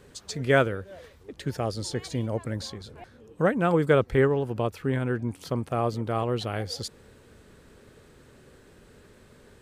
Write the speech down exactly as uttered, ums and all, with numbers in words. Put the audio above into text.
together in two thousand sixteen opening season. Right now we've got a payroll of about three hundred and some thousand dollars. I